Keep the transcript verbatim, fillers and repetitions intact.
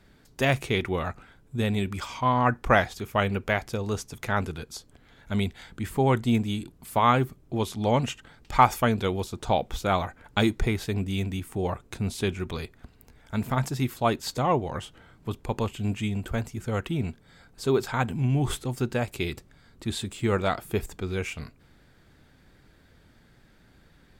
decade were, then you'd be hard-pressed to find a better list of candidates. I mean, before D and D five was launched, Pathfinder was the top seller, outpacing D and D four considerably. And Fantasy Flight Star Wars was published in June twenty thirteen, so it's had most of the decade to secure that fifth position.